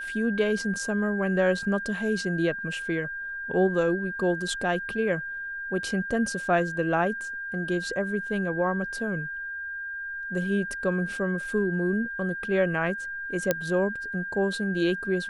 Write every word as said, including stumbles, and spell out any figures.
few days in summer when there is not a haze in the atmosphere, although we call the sky clear, which intensifies the light and gives everything a warmer tone. The heat coming from a full moon on a clear night is absorbed in causing the aqueous